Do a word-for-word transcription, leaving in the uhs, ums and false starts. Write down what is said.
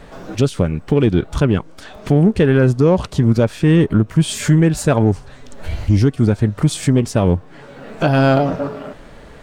Just One, pour les deux, très bien. Pour vous, quel est l'as d'or qui vous a fait le plus fumer le cerveau? Du jeu qui vous a fait le plus fumer le cerveau? euh...